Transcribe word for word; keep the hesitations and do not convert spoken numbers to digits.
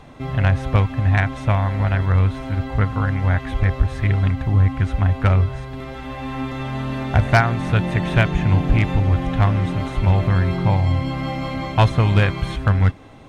and I spoke in half-song when I rose through the quivering wax-paper ceiling to wake as my ghost. I found such exceptional people with tongues of smoldering coal, also lips from which